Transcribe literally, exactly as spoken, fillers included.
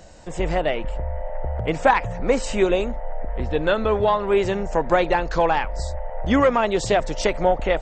headache. In fact, misfueling is the number one reason for breakdown call-outs. You remind yourself to check more carefully.